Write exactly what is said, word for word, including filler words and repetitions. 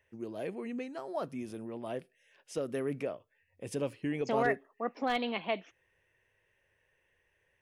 in real life, or you may not want to use it in real life. So there we go. Instead of hearing so about we're, it, we're planning ahead.